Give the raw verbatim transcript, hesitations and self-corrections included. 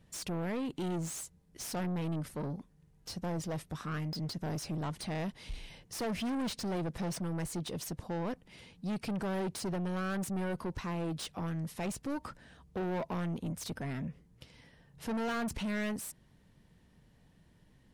story is so meaningful to those left behind and to those who loved her. So if you wish to leave a personal message of support, you can go to the Milan's Miracle page on Facebook or on Instagram. For Milan's parents,